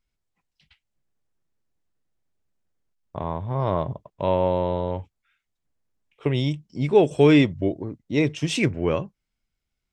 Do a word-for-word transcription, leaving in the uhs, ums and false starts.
아하. 어, 그럼 이, 이거 거의 뭐, 얘 주식이 뭐야?